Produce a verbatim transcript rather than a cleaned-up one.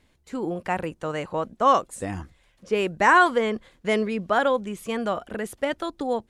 to un carrito de hot dogs. Damn. J Balvin then rebutted diciendo, respeto tu